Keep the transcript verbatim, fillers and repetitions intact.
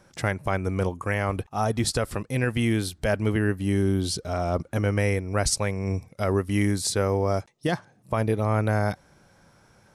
try and find the middle ground. Uh, I do stuff from interviews, bad movie reviews, uh, M M A and wrestling uh, reviews. So uh, yeah, find it on uh,